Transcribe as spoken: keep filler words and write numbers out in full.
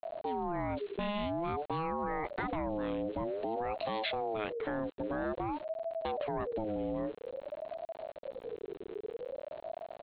You were saying that there were other ways of demarcation that caused the murder? Interrupted Leela.